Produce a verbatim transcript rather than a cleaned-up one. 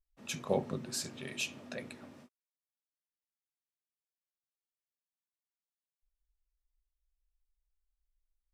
to cope with the situation. Thank you.